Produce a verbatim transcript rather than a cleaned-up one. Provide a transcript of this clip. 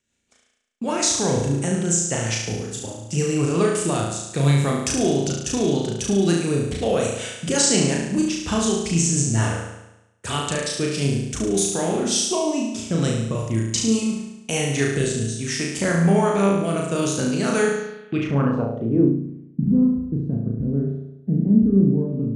Why scroll through endless dashboards while dealing with alert floods, going from tool to tool to tool that you employ, guessing at which puzzle pieces matter? Context switching and tool sprawl are slowly killing both your team and your business. You should care more about one of those than the other. Which one is up to you? Drop the separate pillars and enter a world of